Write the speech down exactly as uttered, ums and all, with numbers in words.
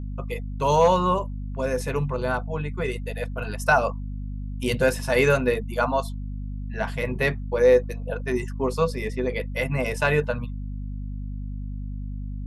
porque todo puede ser un problema público y de interés para el Estado. Y entonces es ahí donde, digamos, la gente puede tenderte discursos y decirle que es necesario también